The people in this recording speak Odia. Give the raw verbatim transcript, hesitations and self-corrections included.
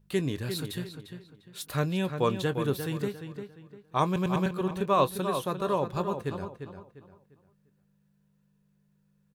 କେ ନିରାଶ ଯେ ସ୍ଥାନୀୟ ପଞ୍ଜାବୀ ରୋଷେଇରେ ଆମେ କରୁଥିବା ଅସଲି ସ୍ୱାଦର ଅଭାବ ଥିଲା।